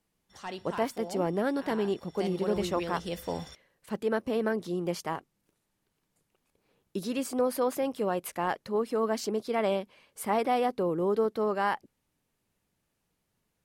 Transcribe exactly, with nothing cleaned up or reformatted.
私たちは何のためにここにいるのでしょうか。ファティマ・ペイマン議員でした。イギリスの総選挙はいつか投票が締め切られ、最大野党労働党が